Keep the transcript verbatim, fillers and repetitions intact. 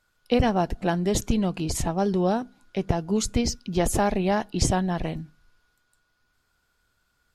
Erabat klandestinoki zabaldua eta guztiz jazarria izan arren.